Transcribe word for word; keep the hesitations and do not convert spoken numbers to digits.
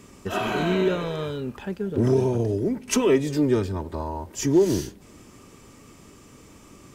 일 년 팔 개월 정도. 우와, 엄청 애지중지하시나 보다. 지금